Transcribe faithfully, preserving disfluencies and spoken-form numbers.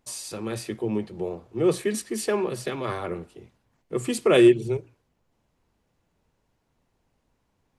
Nossa, mas ficou muito bom. Meus filhos que se, ama- se amarraram aqui. Eu fiz pra eles, né?